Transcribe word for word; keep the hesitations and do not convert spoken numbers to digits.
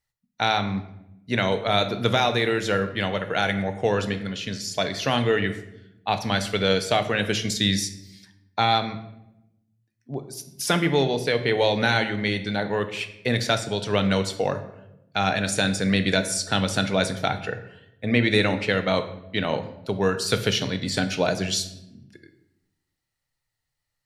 um, you know, uh, the, the validators are, you know, whatever, adding more cores, making the machines slightly stronger. You've optimized for the software inefficiencies. Um, some people will say, okay, well, now you made the network inaccessible to run nodes for, uh, in a sense, and maybe that's kind of a centralizing factor. And maybe they don't care about, you know, the word sufficiently decentralized. They're just